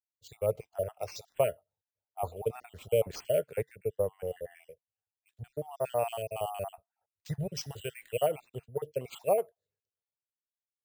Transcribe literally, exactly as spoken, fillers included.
מסיבת האספה האחרונה לפני המשחק, ראיתי אותם כמו הכיבוש מה שנקרא, לכבוד את המשחק,